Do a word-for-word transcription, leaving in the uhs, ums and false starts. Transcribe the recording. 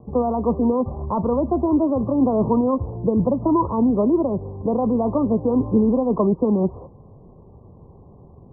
Toda la cocina, aprovechate antes del treinta de junio del préstamo Amigo Libre, de rápida concesión y libre de comisiones.